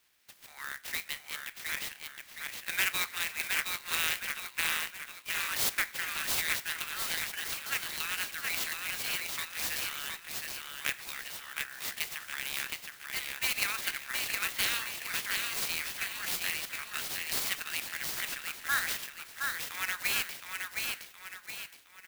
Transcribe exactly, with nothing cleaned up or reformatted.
for treatment in depression. The metabolic line, the metabolic line, metabolic line, you know, a spectrum of serious mental illness, but it seems like a lot of the research focuses on bipolar disorder, schizophrenia, schizophrenia, maybe also depression. But now we're starting to see more studies come up specifically for depression. First, first, I want to read, I want to read, I want to read, I want to